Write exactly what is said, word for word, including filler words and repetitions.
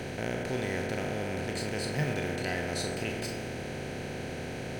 på nyheterna om liksom det som händer i Ukraina, så krig,